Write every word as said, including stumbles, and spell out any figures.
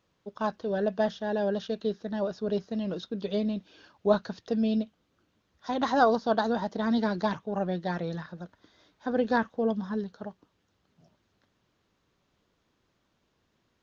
u qaatay waa la baashaalaa waa la sheekaysanaa waa iswareysanayna waa isku duceynayn waa kaftamayna hay dhaxda uga soo dhacday waxaa tiri anigaa gaarka u rabay gaar ila hadal habri gaarka lama hadli karo